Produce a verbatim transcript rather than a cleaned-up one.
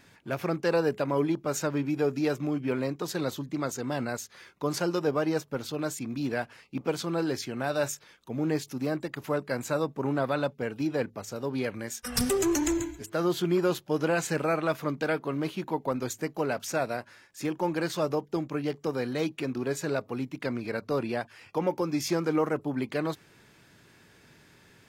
La frontera de Tamaulipas ha vivido días muy violentos en las últimas semanas, con saldo de varias personas sin vida y personas lesionadas, como un estudiante que fue alcanzado por una bala perdida el pasado viernes. Estados Unidos podrá cerrar la frontera con México cuando esté colapsada si el Congreso adopta un proyecto de ley que endurece la política migratoria como condición de los republicanos